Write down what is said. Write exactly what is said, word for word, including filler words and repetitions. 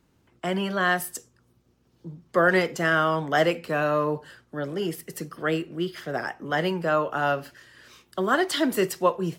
Any last burn it down, let it go, release. It's a great week for that. Letting go of, a lot of times it's what we